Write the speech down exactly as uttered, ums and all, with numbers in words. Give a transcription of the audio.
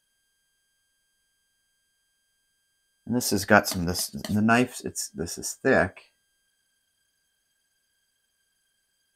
And this has got some, this, the knife, it's, this is thick.